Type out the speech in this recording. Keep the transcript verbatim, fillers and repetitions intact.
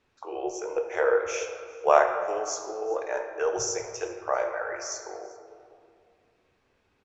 Schools in the parish: Blackpool School and Ilsington Primary School.